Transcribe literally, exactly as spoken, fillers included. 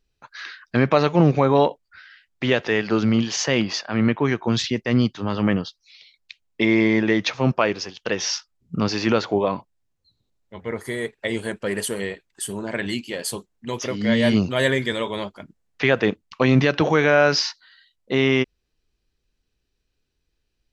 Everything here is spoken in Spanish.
A mí me pasa con un juego, fíjate, del dos mil seis. A mí me cogió con siete añitos más o menos. Eh, el Age of Empires, el tres. No sé si lo has jugado. No, pero es que ellos of Empires, eso es, eso es una reliquia. Eso no creo que haya, Sí. no haya alguien que no lo conozca. Fíjate, hoy en día tú juegas